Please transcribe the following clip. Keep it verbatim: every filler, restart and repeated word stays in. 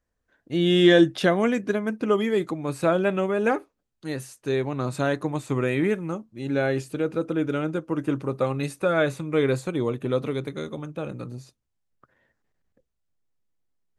Y el chabón literalmente lo vive y como sabe la novela, este, bueno, sabe cómo sobrevivir, ¿no? Y la historia trata literalmente porque el protagonista es un regresor, igual que el otro que te acabo de comentar, entonces.